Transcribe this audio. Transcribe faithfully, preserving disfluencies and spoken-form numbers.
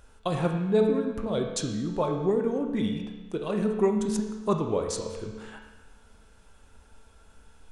I have never implied to you by word or deed that I have grown to think otherwise of him,